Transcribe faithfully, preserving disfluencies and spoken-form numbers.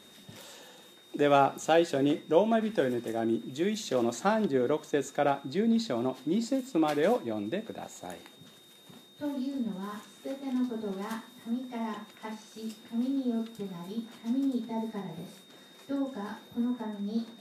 では最初にローマ人への手紙じゅういっ章のさんじゅうろく節からじゅうに章のに節までを読んでください。というのは、すべてのことが神から発し、神によってなり、神に至るからです。どうかこの神に